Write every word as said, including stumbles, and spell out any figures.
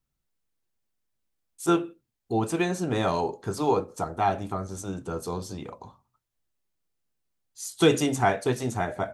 这我这边是没有，可是我长大的地方就是德州是有，最近才最近才发